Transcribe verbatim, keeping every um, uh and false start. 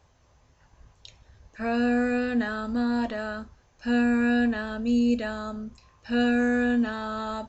Purnamada Purnamidam Purnapurnam